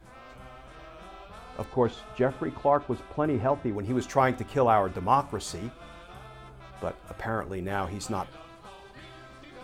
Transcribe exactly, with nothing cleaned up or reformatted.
Of course, Jeffrey Clark was plenty healthy when he was trying to kill our democracy, but apparently now he's not